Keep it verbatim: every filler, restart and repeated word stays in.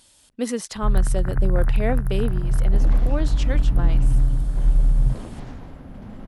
Missus Thomas said that they were a pair of babies and as poor as church mice.